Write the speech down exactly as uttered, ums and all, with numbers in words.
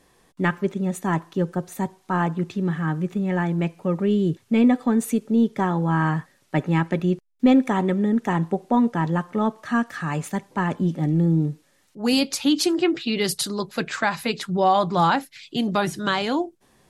นักวิทยาศาสตร์เกี่ยวกับสัตว์ป่าอยู่ที่มหาวิทยาลัยแมคควารีในนครซิดนีย์กล่าวว่าปัญญาประดิษฐ์แม่นการดำเนินการปกป้องการลักลอบค้าขายสัตว์ป่าอีกอันหนึ่ง We are teaching computers to look for trafficked wildlife in both male